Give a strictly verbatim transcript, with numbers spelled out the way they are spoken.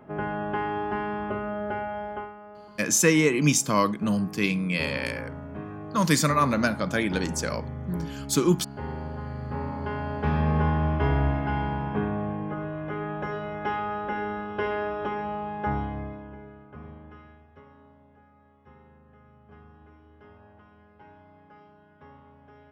Säger i misstag någonting, eh, någonting som den andra människan tar illa vid sig av. Mm. Så upp...